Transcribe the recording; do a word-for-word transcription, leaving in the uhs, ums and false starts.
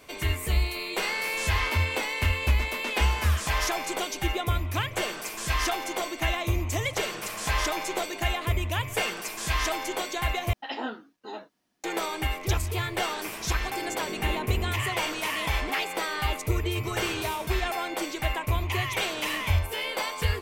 Shout it out to keep your man content. Shout it out because you're intelligent. Shout it out because you had the God sent. Shout it out you have your head. Do none, just can't done. Shout out in the style because you're big and say when we are the nice nights, goody goody. Yeah, we are on things, you better come catch me.